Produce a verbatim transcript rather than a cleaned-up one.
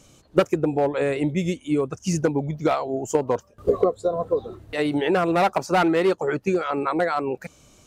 dadkii dambe imbigi iyo dadkiisa dambe guddiga uu soo doortay ay micnaha nala qabsadaan meelihii qaxootiga annaga aan